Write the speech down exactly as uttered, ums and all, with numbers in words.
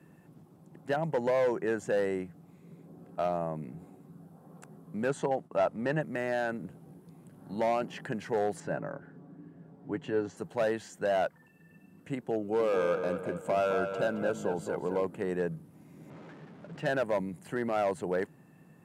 Down below is a um, missile uh, Minuteman Launch Control Center, which is the place that people were and could fire ten missiles that were located, ten of them three miles away.